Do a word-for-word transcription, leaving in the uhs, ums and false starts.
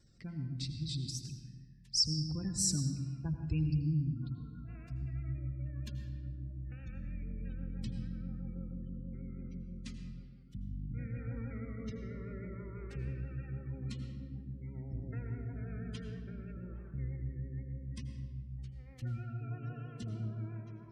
Calma, te registra. Sou um coração batendo no mundo.